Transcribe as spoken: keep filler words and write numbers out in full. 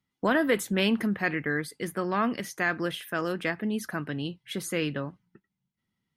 One of its main competitors is the long-established fellow Japanese company Shiseido.